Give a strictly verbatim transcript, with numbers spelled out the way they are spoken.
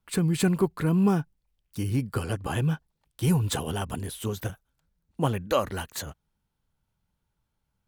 सब्मिसनको क्रममा केही गलत भएमा के हुन्छ होला भन्ने सोच्दा मलाई डर लाग्छ।